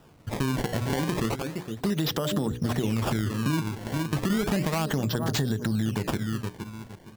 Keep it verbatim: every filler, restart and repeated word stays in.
Det er det spørgsmål, vi skal undersøge. Nu, hvis du lytter på radioen, så kan jeg fortælle, at du lytter til.